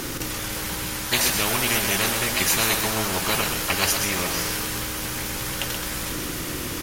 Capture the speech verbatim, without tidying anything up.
Es la única integrante que sabe cómo invocar a las divas.